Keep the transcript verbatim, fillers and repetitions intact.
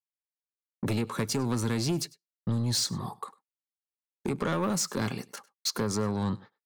Глеб хотел возразить, но не смог. «Ты права, Скарлетт», — сказал он,